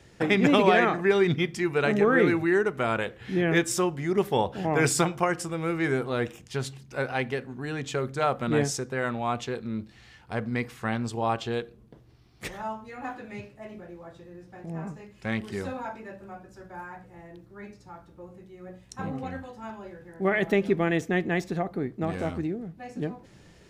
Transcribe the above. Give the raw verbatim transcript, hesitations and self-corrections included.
I know, I really need to, but Don't I get worry. really weird about it. Yeah. It's so beautiful. Oh. There's some parts of the movie that like just, I, I get really choked up and yeah. I sit there and watch it and I make friends watch it. Well, you don't have to make anybody watch it. It is fantastic. Yeah. Thank We're you. We're so happy that the Muppets are back and great to talk to both of you and have thank a wonderful you. time while you're here. Well, thank you, Bonnie. It's nice, nice to talk with you. Not yeah. talk with you. Nice to yeah. talk.